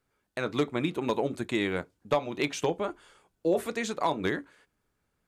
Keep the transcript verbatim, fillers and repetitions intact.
en het lukt me niet om dat om te keren, dan moet ik stoppen. Of het is het ander.